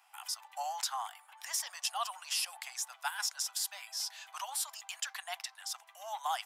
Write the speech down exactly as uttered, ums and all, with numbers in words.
of all time. This image not only showcased the vastness of space, but also the interconnectedness of all life